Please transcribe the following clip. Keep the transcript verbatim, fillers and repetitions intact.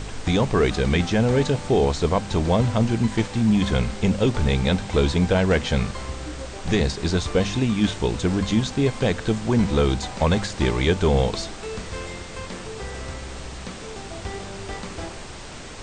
The operator may generate a force of up to one hundred fifty newton in opening and closing direction. This is especially useful to reduce the effect of wind loads on exterior doors.